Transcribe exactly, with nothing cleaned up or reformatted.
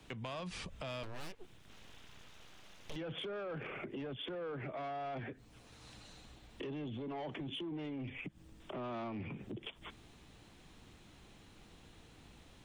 above, uh, right? Yes, sir. Yes, sir. Uh, it is an all-consuming um,